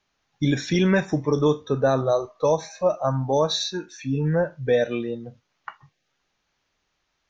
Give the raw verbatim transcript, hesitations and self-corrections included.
Il film fu prodotto dalla Althoff-Ambos-Film Berlin.